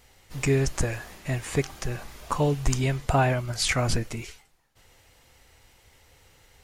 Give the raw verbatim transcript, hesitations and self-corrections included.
Goethe and Fichte called the Empire a monstrosity.